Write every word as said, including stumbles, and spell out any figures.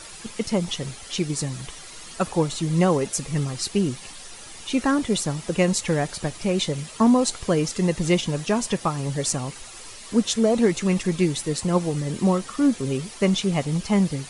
"Attention," she resumed. "Of course you know it's of him I speak." She found herself, against her expectation, almost placed in the position of justifying herself, which led her to introduce this nobleman more crudely than she had intended.